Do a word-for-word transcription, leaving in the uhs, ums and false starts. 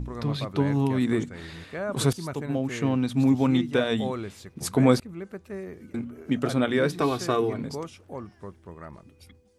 y todo, y de, o sea, stop motion es muy bonita y es como es, mi personalidad está basado en esto.